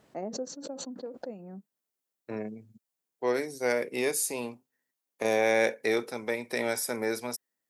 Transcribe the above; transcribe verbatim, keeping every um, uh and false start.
Essa é a sensação que eu tenho. Hum. Pois é, e assim, eh, eu também tenho essa mesma